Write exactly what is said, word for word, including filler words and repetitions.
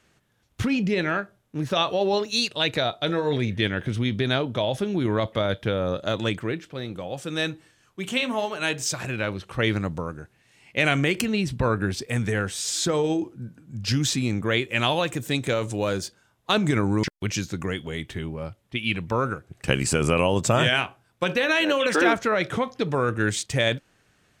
Pre-dinner, we thought, well, we'll eat like a an early dinner because we've been out golfing. We were up at, uh, at Lake Ridge playing golf. And then we came home and I decided I was craving a burger. And I'm making these burgers and they're so juicy and great. And all I could think of was, I'm going to ruin it, which is the great way to uh, to eat a burger. Teddy says that all the time. Yeah. But then I That's noticed true. after I cooked the burgers, Ted,